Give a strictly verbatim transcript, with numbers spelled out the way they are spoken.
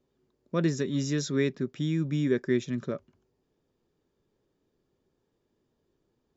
What IS The easiest Way to P U B Recreation Club